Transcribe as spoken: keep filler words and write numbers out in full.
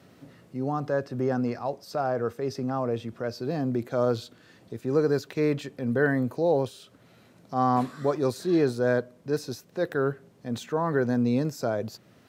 You want that to be on the outside or facing out as you press it in, because if you look at this cage and bearing close, um, what you'll see is that this is thicker and stronger than the insides.